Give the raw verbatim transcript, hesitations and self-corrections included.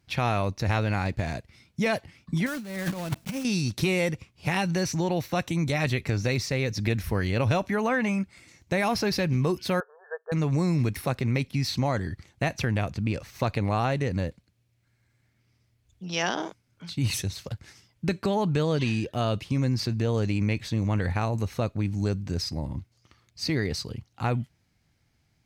child to have an iPad. Yet you're there going, hey, kid, have this little fucking gadget because they say it's good for you. It'll help your learning. They also said Mozart music in the womb would fucking make you smarter. That turned out to be a fucking lie, didn't it? Yeah. Jesus. The gullibility of human civility makes me wonder how the fuck we've lived this long. Seriously. I